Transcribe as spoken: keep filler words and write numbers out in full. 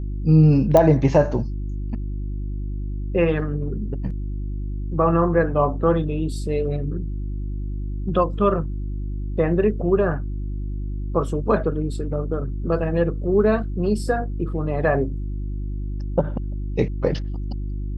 Mm, dale, empieza tú. Em, Va un hombre al doctor y le dice, doctor, ¿tendré cura? Por supuesto, le dice el doctor, va a tener cura, misa y funeral. Qué bueno.